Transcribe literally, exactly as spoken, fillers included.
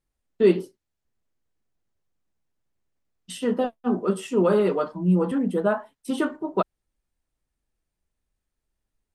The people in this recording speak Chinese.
对，是，但我是我也我同意，我就是觉得其实不管。